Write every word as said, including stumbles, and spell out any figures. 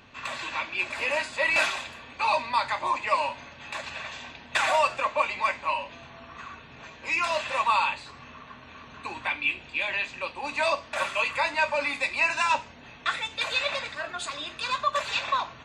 ¿Tú también quieres serio? ¡Toma, capullo! ¡Otro poli muerto! ¡Y otro más! ¿Tú también quieres lo tuyo? ¿Os doy caña, polis de mierda? Agente, tiene que dejarnos salir. Queda poco tiempo.